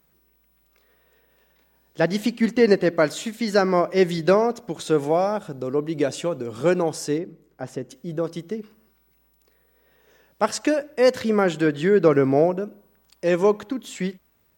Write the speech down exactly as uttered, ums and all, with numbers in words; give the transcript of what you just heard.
La difficulté n'était pas suffisamment évidente pour se voir dans l'obligation de renoncer à cette identité. Parce que être image de Dieu dans le monde évoque tout de suite